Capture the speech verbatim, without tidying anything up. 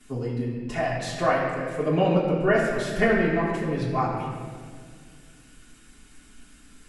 Fully did Tad strike that for the moment the breath was fairly knocked from his body.